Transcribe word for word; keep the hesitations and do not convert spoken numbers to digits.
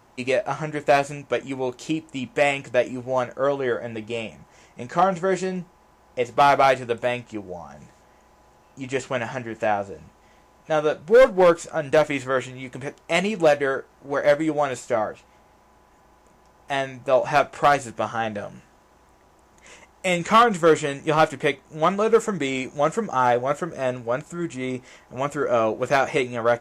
you get one hundred thousand, but you will keep the bank that you won earlier in the game. In Karn's version, it's bye-bye to the bank you won. You just win one hundred thousand. Now, the board works on Duffy's version. You can pick any letter wherever you want to start, and they'll have prizes behind them. In Karn's version, you'll have to pick one letter from B, one from I, one from N, one through G, and one through O without hitting a record.